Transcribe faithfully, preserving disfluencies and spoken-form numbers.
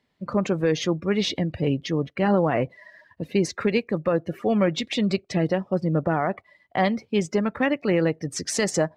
and controversial British M P George Galloway, a fierce critic of both the former Egyptian dictator Hosni Mubarak and his democratically elected successor